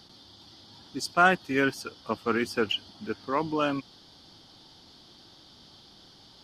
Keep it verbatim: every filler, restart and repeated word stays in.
Despite years of research, the problem